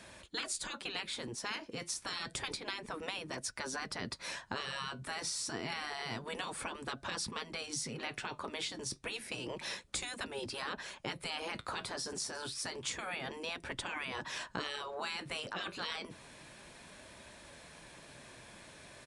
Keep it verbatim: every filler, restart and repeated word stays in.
Let's talk elections. Eh? It's the twenty-ninth of May that's gazetted. Uh, this, uh, we know from the past Monday's Electoral Commission's briefing to the media at their headquarters in Centurion near Pretoria, uh, where they outlined